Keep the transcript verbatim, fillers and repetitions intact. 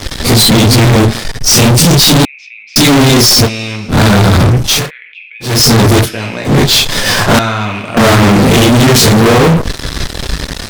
所以这个same teaching, theories, same um, church, but just in a different language. Um, around eight years ago,